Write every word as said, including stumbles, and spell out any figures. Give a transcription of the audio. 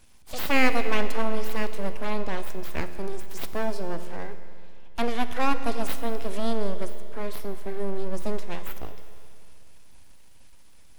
He saw that Montoni sought to aggrandize himself in his disposal of her, and had thought that his friend Cavigni was the person for whom he was interested.